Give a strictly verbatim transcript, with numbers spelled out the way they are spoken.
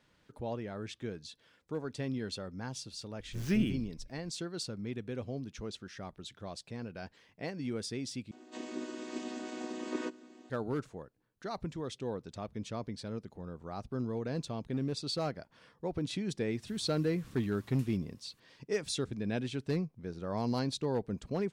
Quality Irish goods. For over ten years, our massive selection, the. convenience, and service have made A Bit of Home the choice for shoppers across Canada and the U S A seeking our word for it. Drop into our store at the Topkin Shopping Centre at the corner of Rathburn Road and Tompkin in Mississauga. We're open Tuesday through Sunday for your convenience. If surfing the net is your thing, visit our online store open twenty-four